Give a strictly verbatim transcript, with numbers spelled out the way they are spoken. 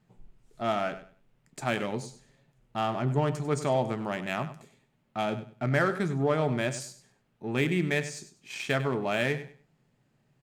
uh, titles. Um, I'm going to list all of them right now. Uh, America's Royal Miss, Lady Miss Chevrolet,